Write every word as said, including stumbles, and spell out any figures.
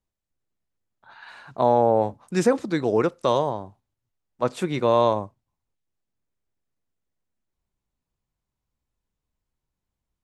어, 근데 생각보다 이거 어렵다. 맞추기가.